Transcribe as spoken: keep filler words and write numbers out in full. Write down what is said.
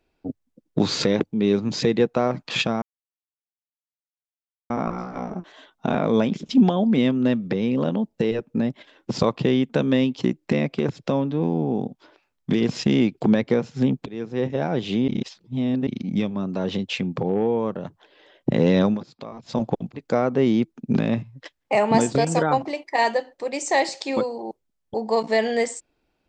O certo mesmo seria taxar lá em cima mesmo, né? Bem lá no teto, né? Só que aí também que tem a questão do ver se como é que essas empresas iam reagir, se ia mandar a gente embora. É uma situação complicada aí, né? É uma Mas o situação engraçado. complicada, por isso eu acho que o, o governo